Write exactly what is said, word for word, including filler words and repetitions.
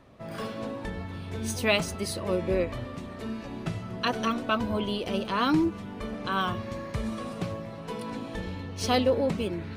stress disorder. At ang panghuli ay ang uh, saloobin.